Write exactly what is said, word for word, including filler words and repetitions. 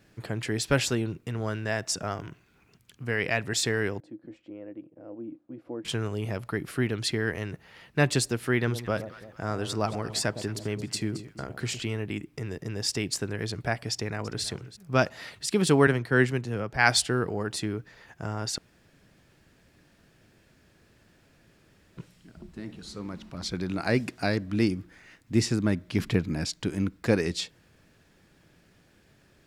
country, especially in, in one that's um, very adversarial to Christianity. Uh, we, we fortunately have great freedoms here, and not just the freedoms, but uh, there's a lot more acceptance maybe to uh, Christianity in the in the States than there is in Pakistan, I would assume. But just give us a word of encouragement to a pastor or to uh, some. Thank you so much, Pastor Dylan. I, I believe this is my giftedness to encourage